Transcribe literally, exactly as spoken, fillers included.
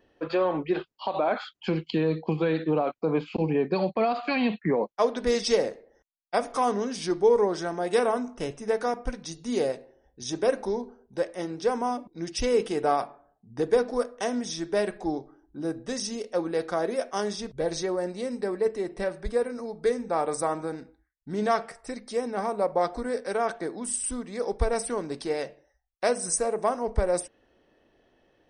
yapacağım bir haber. Türkiye, Kuzey Irak'ta ve Suriye'de operasyon yapıyor. Ew dibêje, ev kanûn ji bo rojnamegeran tehdîdeka pir ciddî ye, ji ber ku di encama nûçeyekê de dibe ku em ji ber ku li dijî ewlekarî an jî berjewendiyên dewletê tev bigerin û bên darizandin. Mînak Tirkiye niha li Bakurê Iraqê û Sûriyê operasyon dike. Ez li ser van operasyon